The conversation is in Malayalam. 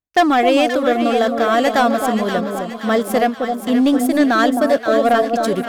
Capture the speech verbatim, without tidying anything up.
കനത്ത മഴയെ തുടർന്നുള്ള കാലതാമസം മൂലം മത്സരം ഇന്നിംഗ്സിന് നാൽപ്പത് ഓവറാക്കി ചുരുക്കി.